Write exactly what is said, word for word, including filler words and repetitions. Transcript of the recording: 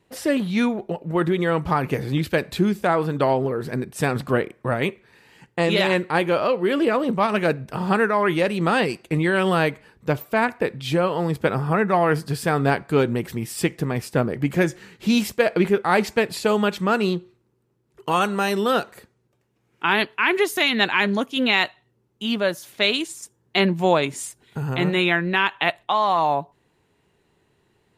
Let's say you were doing your own podcast and you spent two thousand dollars and it sounds great, right? And yeah. then I go, oh, really? I only bought like a one hundred dollars Yeti mic. And you're like, the fact that Joe only spent one hundred dollars to sound that good makes me sick to my stomach because he spent because I spent so much money on my look. I'm I'm just saying that I'm looking at Eva's face and voice, uh-huh. and they are not at all